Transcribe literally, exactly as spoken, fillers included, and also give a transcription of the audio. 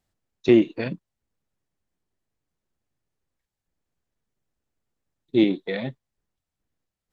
ठीक है। ठीक है।